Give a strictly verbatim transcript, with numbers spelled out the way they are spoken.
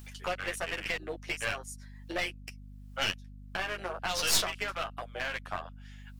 God bless America and no place yeah. else. Like, right. I don't know. I was so speaking shocked. about America,